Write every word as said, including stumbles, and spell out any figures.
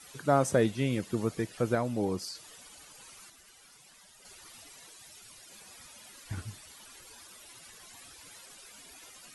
Tem que dar uma saidinha, porque eu vou ter que fazer almoço.